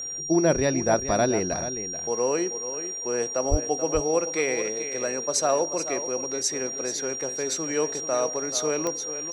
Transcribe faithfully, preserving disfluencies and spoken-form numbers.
Una realidad paralela. Por hoy, pues estamos un poco mejor que, que el año pasado porque podemos decir el precio del café subió, que estaba por el suelo.